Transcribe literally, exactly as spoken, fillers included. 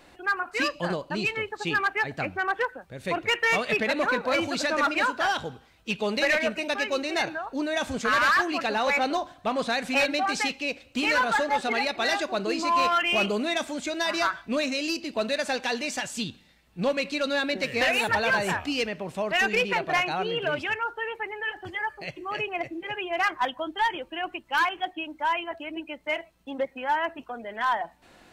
¿Es una mafiosa? ¿Sí o no? ¿También listo. Dice que sí, es una mafiosa? Ahí está. ¿Es una mafiosa? Perfecto. ¿Por qué te Ahora, esperemos que el Poder Judicial termine su trabajo y condene a quien tenga que condenar. Diciendo... Uno era funcionaria ah, pública, la otra no. Vamos a ver finalmente Entonces, si es que tiene razón Rosa María Palacios cuando dice que cuando no era funcionaria Ajá. no es delito y cuando eras alcaldesa sí. No me quiero nuevamente quedar en la palabra. Despídeme, por favor, Pero, Cristian, tranquilo, yo no estoy defendiendo a la señora Fujimori ni a la señora Villarán. Al contrario, creo que caiga quien caiga, tienen que ser investigadas y condenadas.